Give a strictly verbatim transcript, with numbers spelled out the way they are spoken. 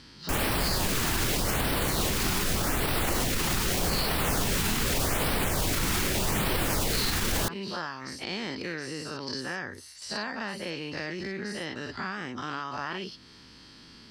Flowers and irresistible desserts. Start by saving thirty percent of the prime on all body.